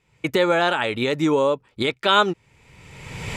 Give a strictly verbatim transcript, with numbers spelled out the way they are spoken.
जायत्या वेळार आयडिया दिवप हें काम